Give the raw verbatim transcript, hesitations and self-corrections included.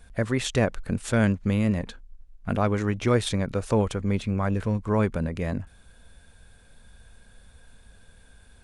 Every step confirmed me in it, and I was rejoicing at the thought of meeting my little Gräuben again.